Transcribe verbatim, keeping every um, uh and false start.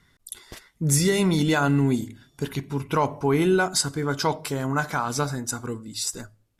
Zia Emilia annuì, perché purtroppo ella sapeva ciò che è una casa senza provviste.